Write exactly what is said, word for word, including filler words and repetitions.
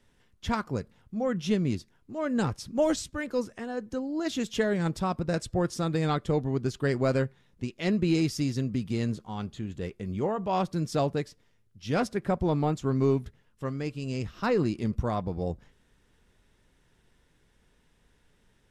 Chocolate, more Jimmy's, more nuts, more sprinkles, and a delicious cherry on top of that sports Sunday in October with this great weather. The N B A season begins on Tuesday, and your Boston Celtics, just a couple of months removed from making a highly improbable